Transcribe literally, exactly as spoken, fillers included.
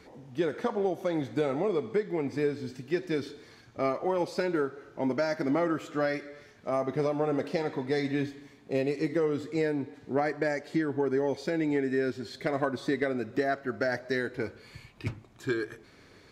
get a couple little things done. One of the big ones is, is to get this uh, oil sender on the back of the motor straight uh, because I'm running mechanical gauges, and it, it goes in right back here where the oil sending unit is. It's kind of hard to see. I got an adapter back there to, to, to